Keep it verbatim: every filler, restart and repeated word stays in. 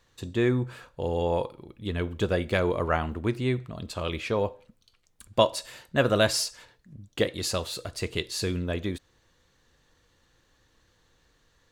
to do, or, you know, do they go around with you? Not entirely sure. But nevertheless, get yourself a ticket soon. They do.